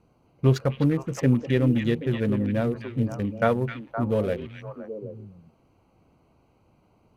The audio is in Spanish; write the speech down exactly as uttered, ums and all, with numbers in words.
Los japoneses emitieron billetes denominados en centavos y dólares.